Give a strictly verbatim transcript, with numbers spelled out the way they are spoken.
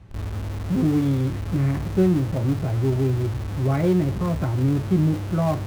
ยู วี นะฮะซึ่งผมใส่ ยู วี ไว้ในท่อสามนิ้วที่มุดรอบ